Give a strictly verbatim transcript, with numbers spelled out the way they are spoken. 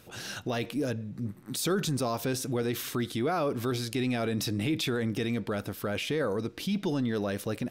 like a surgeon's office where they freak you out versus getting out into nature and getting a breath of fresh air, or the people in your life, like an